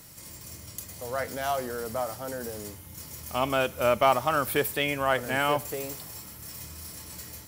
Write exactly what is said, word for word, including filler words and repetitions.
So right now you're about one hundred and... I'm at uh, about one hundred fifteen right now. one hundred fifteen.